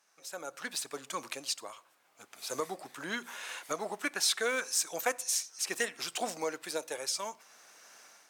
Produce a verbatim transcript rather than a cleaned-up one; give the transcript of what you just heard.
Ça m'a plu parce que c'est pas du tout un bouquin d'histoire. Ça m'a beaucoup plu, m'a beaucoup plu parce que, en fait, ce qui était, je trouve moi le plus intéressant,